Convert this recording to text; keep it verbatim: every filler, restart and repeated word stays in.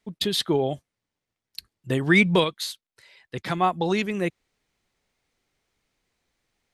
to school, they read books, they come out believing they